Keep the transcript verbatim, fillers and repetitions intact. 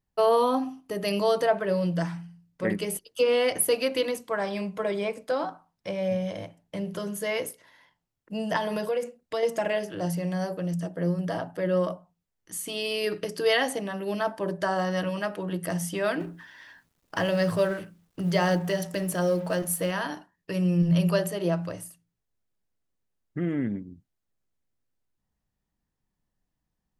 Yo te tengo otra pregunta, Ven, porque sé que, sé que tienes por ahí un proyecto, eh, entonces mm, a lo mejor es- puede estar relacionado con esta pregunta, pero si estuvieras en alguna portada de alguna publicación, a lo mejor ya te has pensado cuál sea, en, en cuál sería, pues. hmm,